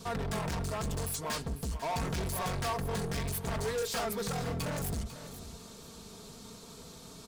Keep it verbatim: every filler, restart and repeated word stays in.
Animal conscious man. All this and that from inspiration. Special